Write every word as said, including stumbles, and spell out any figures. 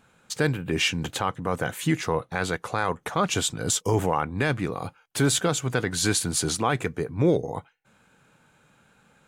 extended edition to talk about that future as a cloud consciousness over our nebula, to discuss what that existence is like a bit more.